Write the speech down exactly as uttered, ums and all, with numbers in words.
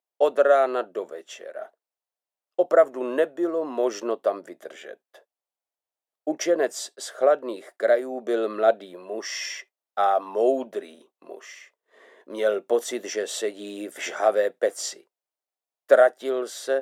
od rána do večera. Opravdu nebylo možno tam vydržet. Učenec z chladných krajů byl mladý muž a moudrý muž. Měl pocit, že sedí v žhavé peci. Tratil se